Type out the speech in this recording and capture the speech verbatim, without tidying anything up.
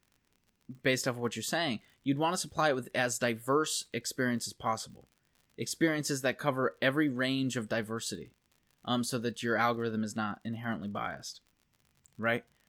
based off of what you're saying, you'd want to supply it with as diverse experience as possible. Experiences that cover every range of diversity, um, so that your algorithm is not inherently biased, right?